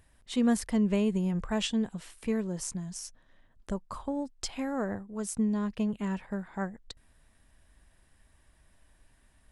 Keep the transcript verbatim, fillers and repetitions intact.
She must convey the impression of fearlessness, though cold terror was knocking at her heart.